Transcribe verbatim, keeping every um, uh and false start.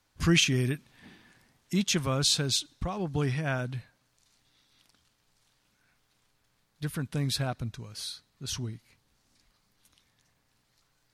appreciate it. Each of us has probably had different things happen to us this week.